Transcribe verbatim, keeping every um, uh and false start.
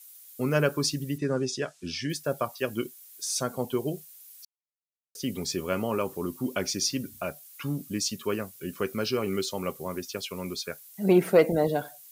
On a la possibilité d'investir juste à partir de cinquante euros. Donc c'est vraiment là pour le coup accessible à tous les citoyens. Il faut être majeur, il me semble, pour investir sur Landosphère. Oui, il faut être majeur.